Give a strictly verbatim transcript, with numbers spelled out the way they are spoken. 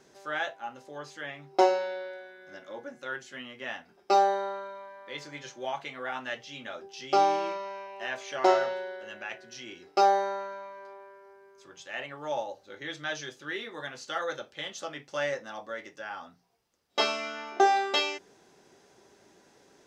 fret on the fourth string, and then open third string again. Basically just walking around that G note. G, F sharp, and then back to G. So we're just adding a roll. So here's measure three. We're going to start with a pinch. Let me play it and then I'll break it down.